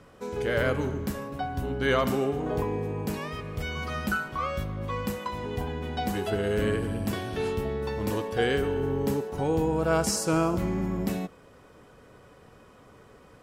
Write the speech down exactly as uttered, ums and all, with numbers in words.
Quero de amor viver no teu coração.